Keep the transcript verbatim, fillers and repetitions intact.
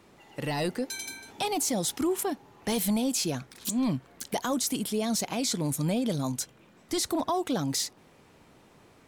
ruiken en het zelfs proeven bij Venetia. Mm, de oudste Italiaanse ijssalon van Nederland. Dus kom ook langs.